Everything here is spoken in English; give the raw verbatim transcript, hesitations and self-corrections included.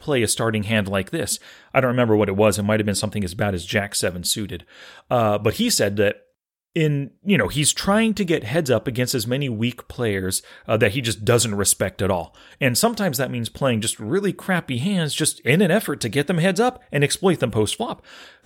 play a starting hand like this. I don't remember what it was. It might have been something as bad as Jack seven suited. Uh, but he said that in, you know, he's trying to get heads up against as many weak players uh, that he just doesn't respect at all. And sometimes that means playing just really crappy hands just in an effort to get them heads up and exploit them post-flop.